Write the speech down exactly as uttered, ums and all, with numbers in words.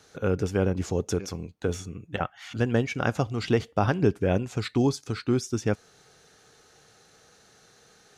Äh, das wäre dann die Fortsetzung ja. dessen. Ja. Wenn Menschen einfach nur schlecht behandelt werden, verstoß, verstößt es ja